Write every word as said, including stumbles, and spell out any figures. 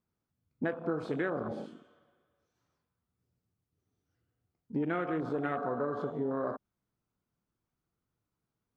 not perseverance. Do you notice that now for those of you who are